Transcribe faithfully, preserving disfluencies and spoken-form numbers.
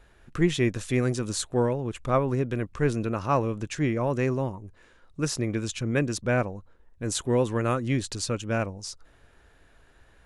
Appreciate the feelings of the squirrel, which probably had been imprisoned in a hollow of the tree all day long, listening to this tremendous battle, and squirrels were not used to such battles.